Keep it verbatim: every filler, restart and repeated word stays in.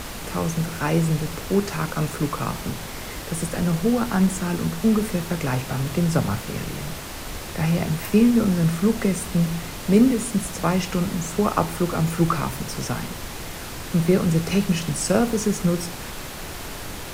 tausend Reisende pro Tag am Flughafen. Das ist eine hohe Anzahl und ungefähr vergleichbar mit den Sommerferien. Daher empfehlen wir unseren Fluggästen, mindestens zwei Stunden vor Abflug am Flughafen zu sein. Und wer unsere technischen Services nutzt,